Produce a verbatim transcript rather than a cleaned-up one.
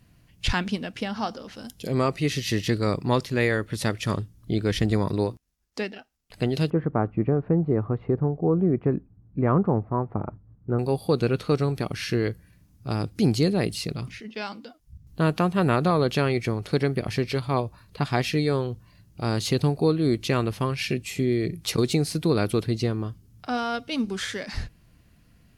产品的偏好得分。就 M L P 是指这个 multi-layer perceptron 一个神经网络。对的，感觉它就是把矩阵分解和协同过滤这两种方法能够获得的特征表示呃，并接在一起了。是这样的。那当他拿到了这样一种特征表示之后，他还是用呃协同过滤这样的方式去求近似度来做推荐吗？呃，并不是。